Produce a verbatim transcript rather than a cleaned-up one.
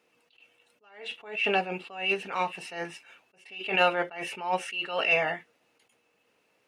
A large portion of employees and offices was taken over by Small Seagull Air.